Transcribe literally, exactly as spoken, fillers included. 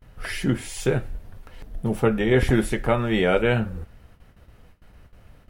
skjutse. Noe for det skjutse kan videre